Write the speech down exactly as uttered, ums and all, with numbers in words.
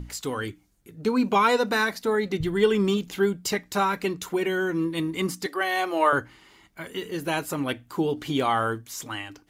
Backstory. Do we buy the backstory? Did you really meet through TikTok and Twitter and, and Instagram, or is that some like cool P R slant?